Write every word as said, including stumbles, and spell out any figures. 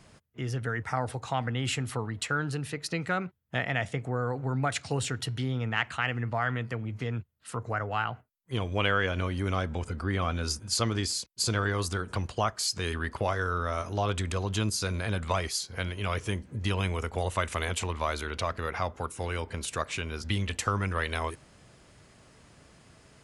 is a very powerful combination for returns in fixed income. And I think we're we're much closer to being in that kind of an environment than we've been for quite a while. You know, one area I know you and I both agree on is some of these scenarios, they're complex. They require uh, a lot of due diligence and, and advice. And, you know, I think dealing with a qualified financial advisor to talk about how portfolio construction is being determined right now,